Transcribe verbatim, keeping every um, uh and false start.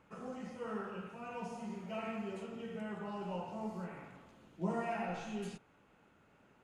forty-third and final season guiding the Olympia Bear volleyball program. Whereas she is